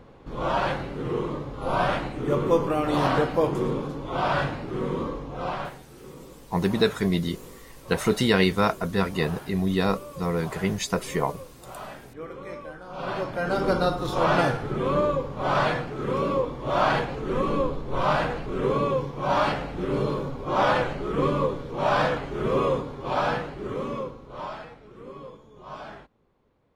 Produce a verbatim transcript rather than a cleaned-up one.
Y'a pas Brownie, y'a pas. En début d'après-midi, la flottille arriva à Bergen et mouilla dans le Grimstadfjord.